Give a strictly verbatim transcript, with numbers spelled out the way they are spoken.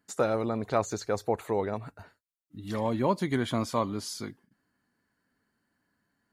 Det är väl den klassiska sportfrågan. Ja, jag tycker det känns alldeles